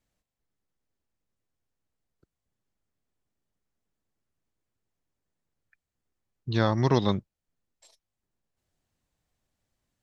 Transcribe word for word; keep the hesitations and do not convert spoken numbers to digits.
Yağmur olan.